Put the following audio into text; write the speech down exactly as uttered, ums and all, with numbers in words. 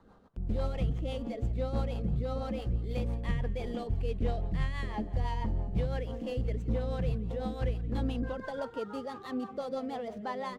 Lloren haters, lloren, lloren, les arde lo que yo haga. Lloren haters, lloren, lloren, no me importa lo que digan, a mí todo me resbala.